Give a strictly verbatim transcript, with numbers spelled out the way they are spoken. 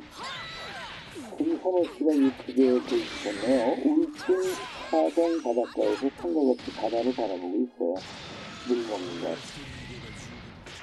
공선호 씨가 이 그대에 있었네요. 울진 하동 바닷가에서 삼각 없이 바다를 바라보고 있어요. 물먹는 것.